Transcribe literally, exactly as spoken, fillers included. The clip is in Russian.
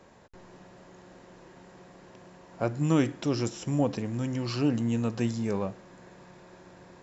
одно и тоже смотрим ну неужели не надоело